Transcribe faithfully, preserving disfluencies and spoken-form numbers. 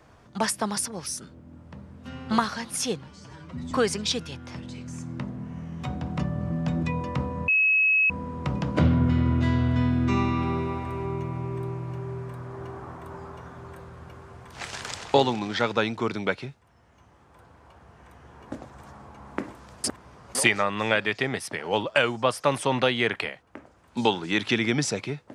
бастамасы болсын. Маған сен, көзің жетеді. Олыңның жағдайын көрдің бәке? Синанның әдет емес пе? Ол әу бастан сонда ерке. Бұл еркелік емес, әке?